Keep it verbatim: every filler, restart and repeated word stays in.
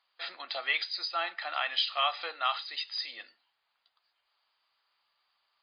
Unterwegs zu sein kann eine Strafe nach sich ziehen.